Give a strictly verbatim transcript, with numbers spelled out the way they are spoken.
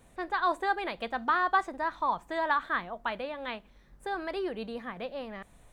ฉันจะเอาเสื้อไปไหนแกจะบ้าป่ะฉันจะหอบเสื้อแล้วหายออกไปได้ยังไงเสื้อมันไม่ได้อยู่ดีๆหายได้เองนะ